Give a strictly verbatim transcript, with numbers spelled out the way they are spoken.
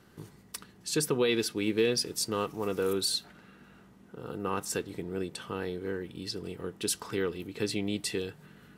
It's just the way this weave is. It's not one of those uh, knots that you can really tie very easily or just clearly, because you need to